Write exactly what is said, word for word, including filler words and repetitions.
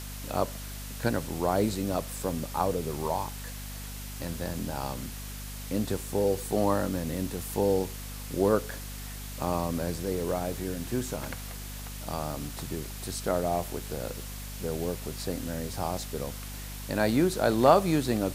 up, kind of rising up from out of the rock, and then um, into full form and into full work um, as they arrive here in Tucson um, to do to start off with the, their work with Saint Mary's Hospital. And I use I love using a